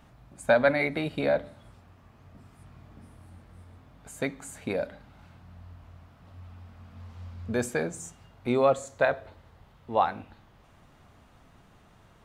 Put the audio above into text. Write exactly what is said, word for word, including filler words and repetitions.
seven eighty here, six here. This is your step one.